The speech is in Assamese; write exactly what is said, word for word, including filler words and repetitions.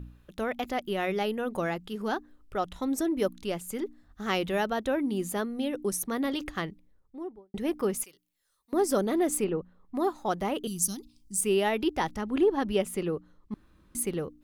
ভাৰতৰ এটা এয়াৰলাইনৰ গৰাকী হোৱা প্ৰথমজন ব্যক্তি আছিল হায়দৰাবাদৰ নিজাম মিৰ ওছমান আলী খান, মোৰ বন্ধুৱে কৈছিল। মই জনা নাছিলো। মই সদায় এইজন জে আৰ ডি টাটা বুলিয়েই ভাবি আছিলো।